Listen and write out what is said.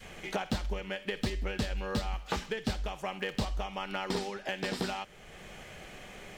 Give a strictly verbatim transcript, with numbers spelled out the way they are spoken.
Attack we make the people them rock. The jacker from the packer man a roll and the block.